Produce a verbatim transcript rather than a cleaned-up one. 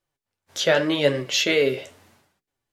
Ceannaigh sé